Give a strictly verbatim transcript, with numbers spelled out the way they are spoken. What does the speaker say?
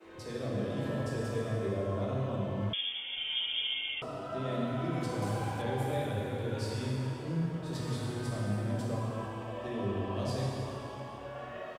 Taler om det lige for til at tale om det, og hvad der om. Det er en udviklingsdag. Det er jo fredag, det vil sige, så skal vi selvfølgelig snakke om det her. Det er jo meget sikkert.